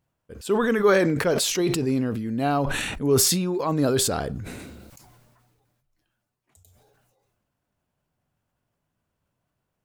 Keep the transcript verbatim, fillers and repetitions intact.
So we're going to go ahead and cut straight to the interview now, and we'll see you on the other side.